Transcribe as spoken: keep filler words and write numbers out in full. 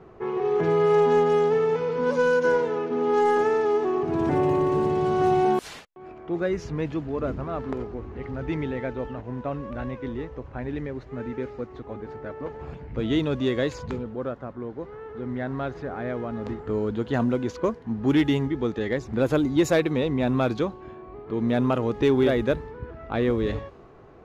तो गाइस मैं जो बोल रहा था ना आप लोगों को, एक नदी मिलेगा जो अपना होम टाउन जाने के लिए, तो फाइनली मैं उस नदी पे पहुंच चुका हूँ, देख सकते हैं आप लोग। तो यही नदी है गाइस जो मैं बोल रहा था आप लोगों को, जो म्यांमार से आया हुआ नदी, तो जो कि हम लोग इसको बुरी डींग भी बोलते हैं गाइस। दरअसल ये साइड में म्यांमार जो, तो म्यांमार होते हुए इधर आए हुए हैं।